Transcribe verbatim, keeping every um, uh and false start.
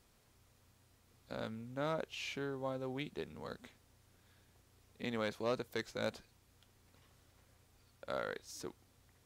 I'm not sure why the wheat didn't work. Anyways, we'll have to fix that. Alright, so